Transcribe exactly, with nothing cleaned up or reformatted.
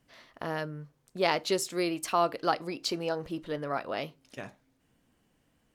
Um, yeah, just really target, like reaching the young people in the right way. Yeah.